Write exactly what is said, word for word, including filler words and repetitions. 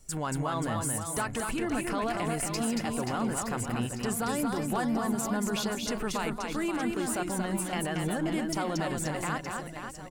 One Wellness. Doctor Peter McCullough and his team at the Wellness Company designed the One Wellness membership to provide free monthly supplements and unlimited telemedicine access.